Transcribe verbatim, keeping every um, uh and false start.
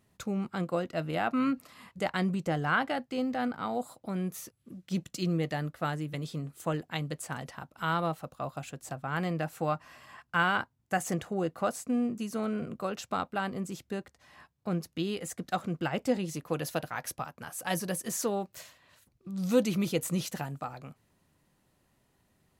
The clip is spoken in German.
an Gold erwerben. Der Anbieter lagert den dann auch und gibt ihn mir dann quasi, wenn ich ihn voll einbezahlt habe. Aber Verbraucherschützer warnen davor, a, das sind hohe Kosten, die so ein Goldsparplan in sich birgt, und b, es gibt auch ein Pleiterisiko des Vertragspartners. Also das ist so, würde ich mich jetzt nicht dran wagen.